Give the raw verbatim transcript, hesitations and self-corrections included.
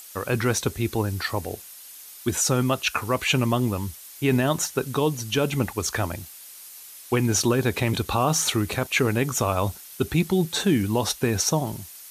are addressed to people in trouble. With so much corruption among them, he announced that God's judgment was coming. When this later came to pass through capture and exile, the people too lost their song.